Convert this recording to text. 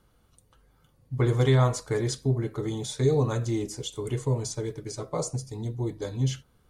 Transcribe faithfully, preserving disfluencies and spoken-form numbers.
Боливарианская Республика Венесуэла надеется, что в реформе Совета Безопасности не будет дальнейших изменений.